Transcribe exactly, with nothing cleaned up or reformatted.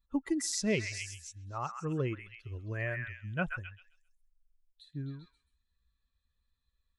Who can say that he's not relating to the land of nothing, to